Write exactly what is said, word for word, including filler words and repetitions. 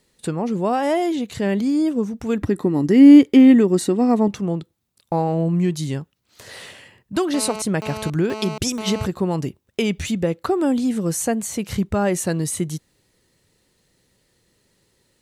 Justement, je vois, hey, j'ai créé un livre, vous pouvez le précommander et le recevoir avant tout le monde. En mieux dit. Hein. Donc j'ai sorti ma carte bleue et bim, j'ai précommandé. Et puis, ben, comme un livre, ça ne s'écrit pas et ça ne s'édite